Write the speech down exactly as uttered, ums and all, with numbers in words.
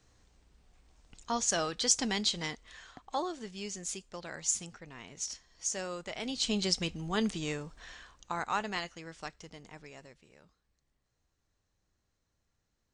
Also, just to mention it, all of the views in SeqBuilder are synchronized, so that any changes made in one view are automatically reflected in every other view.